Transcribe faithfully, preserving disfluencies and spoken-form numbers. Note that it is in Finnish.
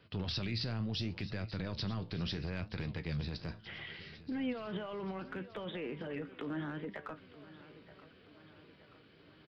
tulossa lisää musiikkiteatteria. Oletko nauttinut siitä teatterin tekemisestä? No joo, se on ollut mulle kyllä tosi iso juttu. Mehän sitä